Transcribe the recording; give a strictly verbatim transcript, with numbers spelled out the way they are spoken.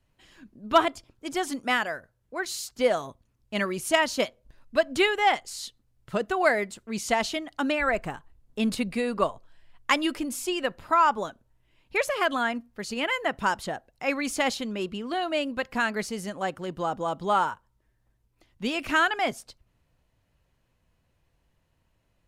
But it doesn't matter. We're still in a recession. But do this. Put the words Recession America into Google, and you can see the problem. Here's a headline for C N N that pops up. A recession may be looming, but Congress isn't likely, blah, blah, blah. The Economist.